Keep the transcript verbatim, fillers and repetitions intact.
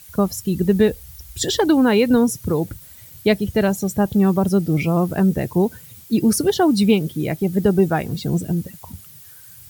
Kowski, gdyby przyszedł na jedną z prób, jakich teraz ostatnio bardzo dużo w em deku, i usłyszał dźwięki, jakie wydobywają się z em deku?